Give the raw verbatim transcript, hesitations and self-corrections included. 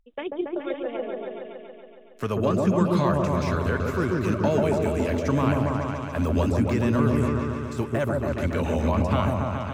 Thank you so much for having me. For the ones who work hard to ensure their crew can always go the extra mile, and the ones who get in early so everyone can go home on time.